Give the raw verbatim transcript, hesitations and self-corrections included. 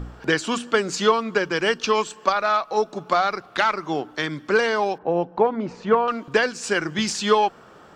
de suspensión de derechos para ocupar cargo, empleo o comisión del servicio